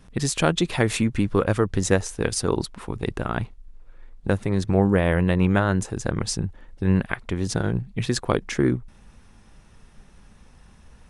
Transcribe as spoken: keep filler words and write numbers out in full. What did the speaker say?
It is tragic how few people ever possess their souls before they die. Nothing is more rare in any man, says Emerson, than an act of his own. It is quite true.